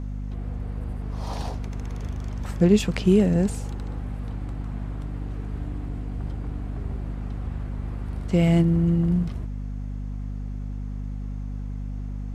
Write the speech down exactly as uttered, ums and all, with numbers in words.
völlig okay ist. Denn